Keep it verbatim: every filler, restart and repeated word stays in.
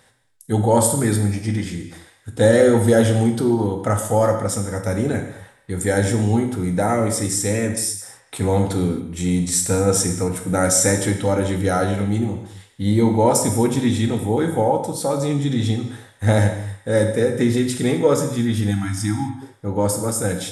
Eu gosto mesmo de dirigir. Até eu viajo muito para fora, para Santa Catarina. Eu viajo muito e dá uns seiscentos quilômetros de distância, então tipo dá sete, oito horas de viagem no mínimo. E eu gosto e vou dirigindo, vou e volto sozinho dirigindo. É, até tem gente que nem gosta de dirigir, né? Mas eu, eu gosto bastante.